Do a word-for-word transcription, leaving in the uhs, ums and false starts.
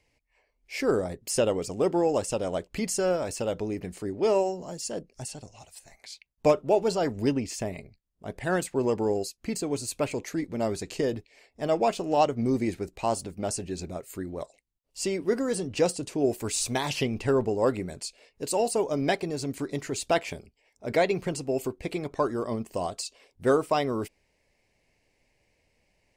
Sure, I said I was a liberal, I said I liked pizza, I said I believed in free will, I said I said a lot of things. But what was I really saying? My parents were liberals, pizza was a special treat when I was a kid, and I watched a lot of movies with positive messages about free will. See, rigor isn't just a tool for smashing terrible arguments, it's also a mechanism for introspection, a guiding principle for picking apart your own thoughts, verifying or